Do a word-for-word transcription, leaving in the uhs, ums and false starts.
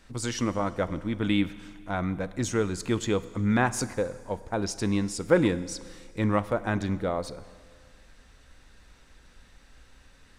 The position of our government, we believe um, that Israel is guilty of a massacre of Palestinian civilians in Rafah and in Gaza.